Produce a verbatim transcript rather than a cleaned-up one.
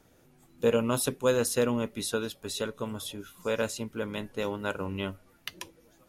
Pero no se puede hacer un episodio especial como si fuera simplemente una reunión.